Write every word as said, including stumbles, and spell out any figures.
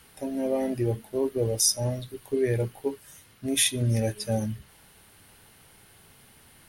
mfata nkabandi bakobwa basanzwe kubera ko mwishimira cyane